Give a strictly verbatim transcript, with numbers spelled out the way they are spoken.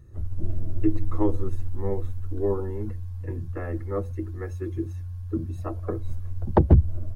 It causes most warning and diagnostic messages to be suppressed.